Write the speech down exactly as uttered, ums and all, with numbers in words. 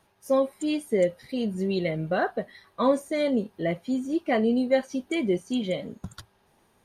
Son fils Fritz Wilhelm Bopp enseigne la physique à l'université de Siegen.